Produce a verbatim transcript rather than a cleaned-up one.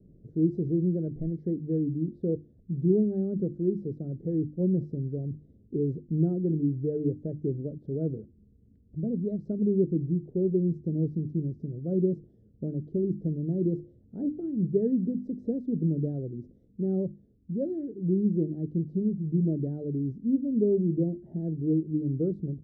Apheresis isn't going to penetrate very deep. So doing iontophoresis on a piriformis syndrome is not going to be very effective whatsoever. But if you have somebody with a De Quervain vein stenosing tenosynovitis or an Achilles tendonitis, I find very good success with the modalities. Now, the other reason I continue to do modalities, even though we don't have great reimbursement,